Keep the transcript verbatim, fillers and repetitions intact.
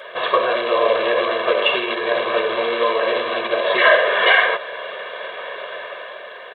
esponendo ونعم الوكيل نعم المولى ونعم النصير.